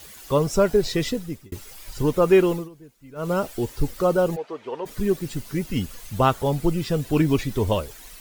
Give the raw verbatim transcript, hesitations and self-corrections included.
কনসার্টের শেষের দিকে শ্রোতাদের অনুরোধে তিরানা ও থুক্কাদার মতো জনপ্রিয় কিছু কৃতি বা কম্পোজিশন পরিবেশিত হয়।